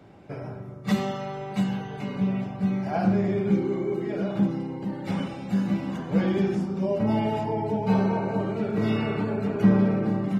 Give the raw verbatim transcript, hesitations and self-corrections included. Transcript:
Hallelujah. Praise the Lord.